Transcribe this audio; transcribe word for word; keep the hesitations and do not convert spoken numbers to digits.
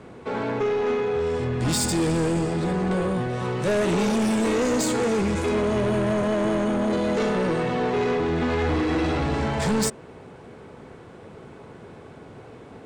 Be still and know that He is faithful.